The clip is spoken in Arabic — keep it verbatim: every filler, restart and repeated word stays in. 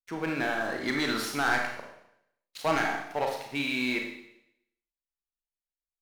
شوف انه يميل للصناعة اكثر، صنع فرص كثير